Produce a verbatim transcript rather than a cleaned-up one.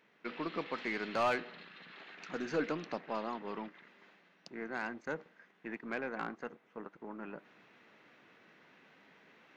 கொடுக்கப்பட்டு இருந்தால் ரிசல்ட்டும் தப்பாக தான் வரும். இதுதான் ஆன்சர். இதுக்கு மேலே இது ஆன்சர் சொல்கிறதுக்கு ஒன்றும் இல்லை.